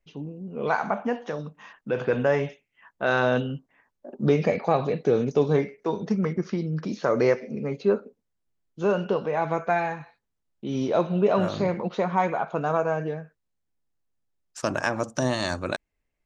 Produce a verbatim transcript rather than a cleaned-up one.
Chúng lạ mắt nhất trong đợt gần đây. Ờ, Bên cạnh khoa học viễn tưởng thì tôi thấy tôi cũng thích mấy cái phim kỹ xảo đẹp những ngày trước, rất ấn tượng với Avatar. Thì ông không biết ông Ờ, xem ông xem hai vạn phần Avatar chưa? Phần Avatar, phần